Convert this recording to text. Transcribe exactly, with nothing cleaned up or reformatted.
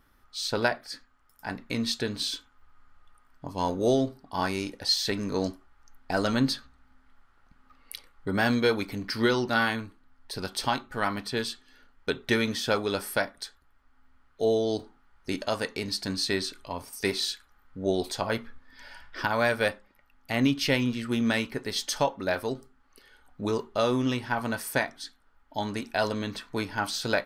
select an instance of our wall, that is a single element. Remember, we can drill down to the type parameters, but doing so will affect all the other instances of this wall type. However, any changes we make at this top level will only have an effect on the element we have selected.